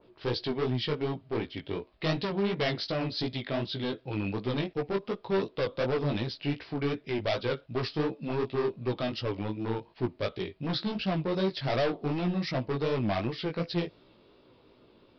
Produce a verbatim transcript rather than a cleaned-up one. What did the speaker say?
Festival হিসেবেও পরিচিত। Canterbury Bankstown city কাউন্সিলের অনুমোদনে ও প্রত্যক্ষ তত্ত্বাবধানে স্ট্রিট ফুডের এই বাজার বসত মূলত দোকান সংলগ্ন ফুটপাতে। মুসলিম সম্প্রদায় ছাড়াও অন্যান্য সম্প্রদায়ের মানুষের কাছে